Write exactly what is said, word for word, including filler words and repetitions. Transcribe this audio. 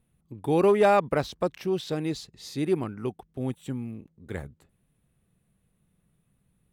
گورو یا برٛہسپت چھُ سٲنِس سیٖری منٛڈلُک پوٗنٛژِم گرٛہد